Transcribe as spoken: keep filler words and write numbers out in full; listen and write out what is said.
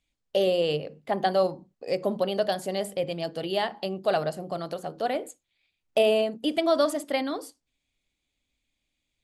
eh, cantando, eh, componiendo canciones eh, de mi autoría en colaboración con otros autores. Eh, y tengo dos estrenos